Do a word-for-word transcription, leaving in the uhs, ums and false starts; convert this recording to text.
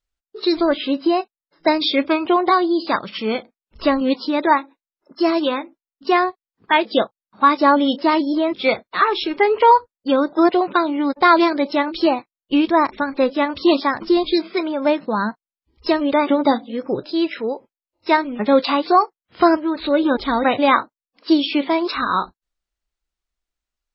制作时间三十分钟到一小时。将鱼切断，加盐、姜、白酒、花椒粒加以腌制二十分钟。油锅中放入大量的姜片，鱼段放在姜片上煎至四面微黄，将鱼段中的鱼骨剔除，将鱼肉拆松，放入所有调味料，继续翻炒。